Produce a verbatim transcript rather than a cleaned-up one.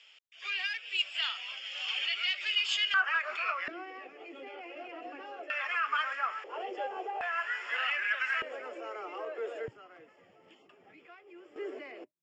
Pull-out pizza. The definition of We can't use this then.